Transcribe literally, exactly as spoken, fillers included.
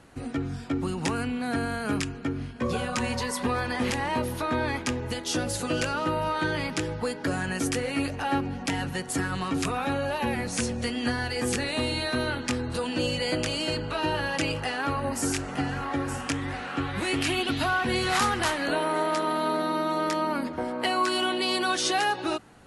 We wanna, yeah, we just wanna have fun. The trunk's full of wine. We're gonna stay up, have the time of our lives. The night is young, don't need anybody else. We came to party all night long, and we don't need no chaperone.